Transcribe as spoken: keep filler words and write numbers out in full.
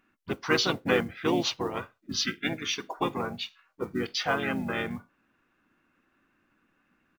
The present name Hillsborough is the English equivalent of the Italian name